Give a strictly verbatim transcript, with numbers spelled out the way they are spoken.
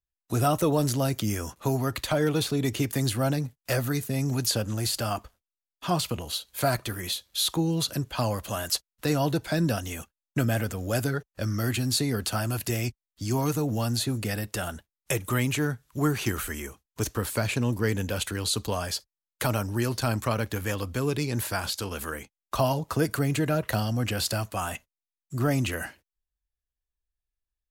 Without the ones like you, who work tirelessly to keep things running, everything would suddenly stop. Hospitals, factories, schools, and power plants, they all depend on you. No matter the weather, emergency, or time of day, you're the ones who get it done. At Grainger, we're here for you with professional-grade industrial supplies. Count on real-time product availability and fast delivery. Call, click Grainger dot com, or just stop by. Grainger,